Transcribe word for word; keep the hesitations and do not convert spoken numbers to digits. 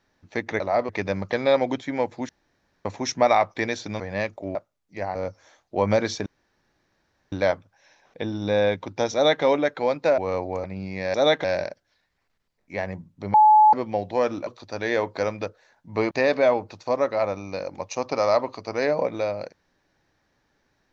فكره العاب كده، المكان اللي انا موجود فيه ما فيهوش ما فيهوش ملعب تنس ان أنا هناك و... يعني وامارس اللعب. ال... كنت هسألك اقول لك هو انت و... و... يعني اسألك آه، يعني بما بموضوع القتالية والكلام ده، بتابع وبتتفرج على الماتشات الالعاب القتالية ولا؟